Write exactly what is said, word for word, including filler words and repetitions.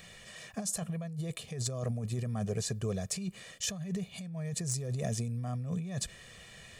از تقریباً یک هزار مدیر مدارس دولتی شاهد حمایت زیادی از این ممنوعیت